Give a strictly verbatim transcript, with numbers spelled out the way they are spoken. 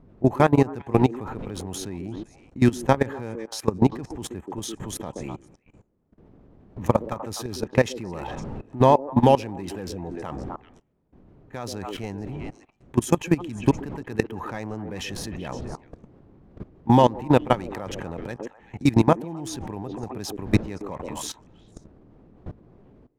Уханията проникваха през носа й и оставяха сладникав послевкус в устата й. Вратата се е заклещила, но можем да излезем оттам, каза Хенри, посочвайки дупката, където Хайман беше седял. Монти направи крачка напред и внимателно се промъкна през пробития корпус.